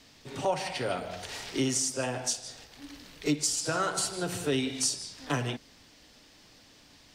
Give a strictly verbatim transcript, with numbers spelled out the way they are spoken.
Posture is that it starts from the feet and it